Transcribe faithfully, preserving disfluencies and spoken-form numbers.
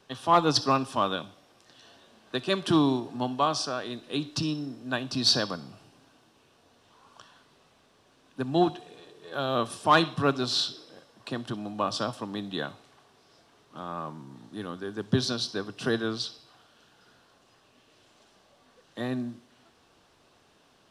my father's grandfather. They came to Mombasa in eighteen ninety-seven. They moved, uh, five brothers came to Mombasa from India. Um, you know, they're, they're business, they were traders. And